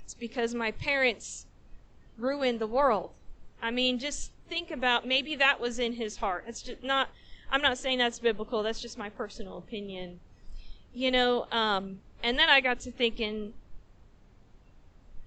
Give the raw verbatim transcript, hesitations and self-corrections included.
It's because my parents ruined the world. I mean, just think about, maybe that was in his heart. It's just not, I'm not saying that's biblical. That's just my personal opinion. You know, um, and then I got to thinking,